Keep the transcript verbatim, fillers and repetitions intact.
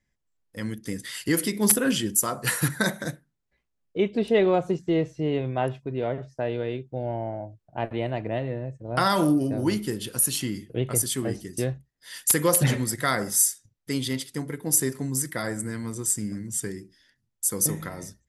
É muito tenso. Eu fiquei constrangido, sabe? E tu chegou a assistir esse Mágico de Oz que saiu aí com a Ariana Grande, né? Sei lá. Ah, o Então, Wicked? Assisti. Wicked, Assisti o Wicked. assistiu? Você gosta de musicais? Tem gente que tem um preconceito com musicais, né? Mas assim, não sei se é o seu caso.